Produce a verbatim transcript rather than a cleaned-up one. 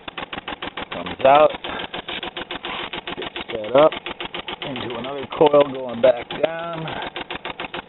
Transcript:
Comes out, gets set up into another coil going back down.